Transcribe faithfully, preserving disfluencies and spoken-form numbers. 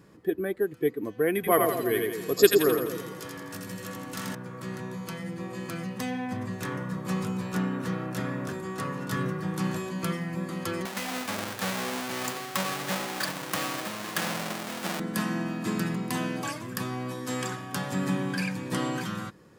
Pitmaker to pick up my brand new barbecue rig. Let's hit the road.